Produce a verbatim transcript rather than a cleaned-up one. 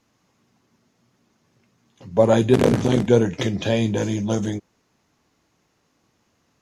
But I didn't think that it contained any living